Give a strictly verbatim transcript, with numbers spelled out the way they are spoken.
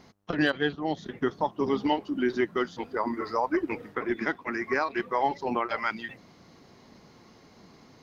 Première raison, c'est que fort heureusement, toutes les écoles sont fermées aujourd'hui, donc il fallait bien qu'on les garde. Les parents sont dans la manif.